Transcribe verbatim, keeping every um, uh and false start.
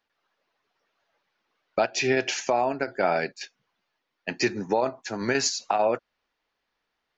But she had found a guide, and didn't want to miss out